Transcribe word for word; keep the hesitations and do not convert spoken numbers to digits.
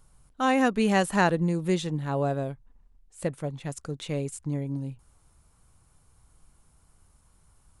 "I hope he has had a new vision, however," said Francesco Che sneeringly.